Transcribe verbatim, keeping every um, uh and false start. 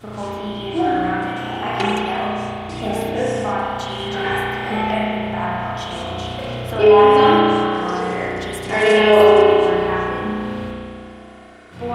He surrounded by his his his body changes and every body change. So it has on monitor just to see what happened.